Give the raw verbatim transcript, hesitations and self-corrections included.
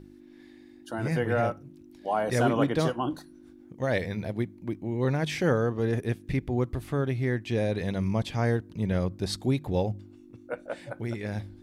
Trying yeah, to figure out had, why I yeah, sounded we, we like a chipmunk. Right, and we, we we're not sure, but if people would prefer to hear Jed in a much higher, you know, the squeakquel, we uh,